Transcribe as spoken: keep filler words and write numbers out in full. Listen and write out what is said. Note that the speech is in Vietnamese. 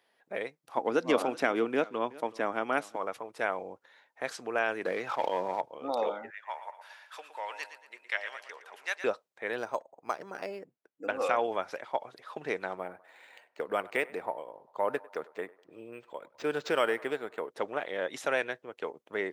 Đấy, họ có rất Đúng nhiều rồi, phong trào yêu nước, đúng không? Phong trào Hamas hoặc là phong trào Hezbollah gì đấy, họ họ, Đúng kiểu rồi. như thế, họ họ không có những những cái mà, kiểu, thống nhất được, thế nên là họ mãi mãi Đúng đằng rồi. sau và sẽ họ sẽ không thể nào mà, kiểu, đoàn kết để họ có được, kiểu, cái, ừm, gọi chưa chưa nói đến cái việc là, kiểu, chống lại, à, Israel á, nhưng mà, kiểu, về